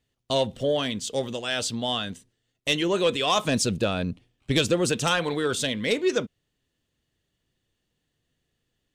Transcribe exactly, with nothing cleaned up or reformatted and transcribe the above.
of points over the last month. And you look at what the offense have done, because there was a time when we were saying maybe the